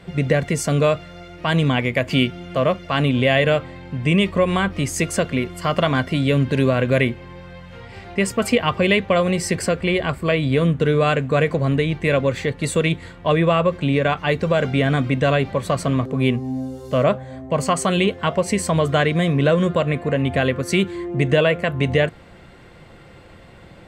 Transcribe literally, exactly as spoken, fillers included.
विद्यार्थीसँग पानी मागेका थिए, तर पानी ल्याएर दिने क्रममा ती शिक्षकले छात्रामाथि यौन दुर्व्यवहार गरे। त्यसपछि आफैलाई पढाउने शिक्षकले आफूलाई यौन दुर्व्यवहार गरेको भन्दै तेह्र वर्षीय किशोरी अभिभावक लिएर आइतबार बिहान विद्यालय प्रशासनमा पुगिन्। तर प्रशासनले आपसी समझदारीमै मिलाउनु पर्ने कुरा निकालेपछि विद्यालयका विद्यार्थी